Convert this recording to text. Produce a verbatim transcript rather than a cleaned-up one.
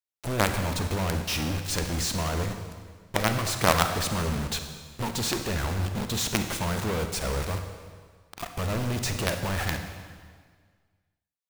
"I cannot oblige you," said he, smiling, "but I must go at this moment. Not to sit down, not to speak five words, however, but only to get my hat."